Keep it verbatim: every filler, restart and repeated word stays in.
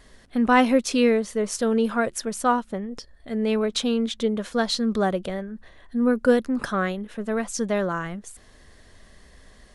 And by her tears their stony hearts were softened, and they were changed into flesh and blood again, and were good and kind for the rest of their lives.